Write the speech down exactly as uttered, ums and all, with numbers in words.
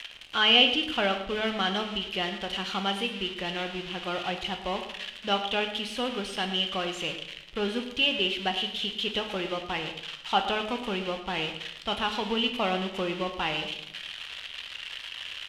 I I T খড়গপুৰৰ মানৱ বিজ্ঞান তথা সামাজিক বিজ্ঞানৰ বিভাগৰ অধ্যাপক ডক্টৰ কিশোৰ গোস্বামীয়ে কয় যে প্ৰযুক্তিয়ে দেশবাসীক শিক্ষিত কৰিব পাৰে, সতৰ্ক কৰিব পাৰে তথা সবলীকৰণো কৰিব পাৰে।